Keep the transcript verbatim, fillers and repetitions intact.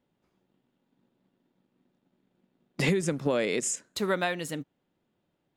Whose employees? To Ramona's employees.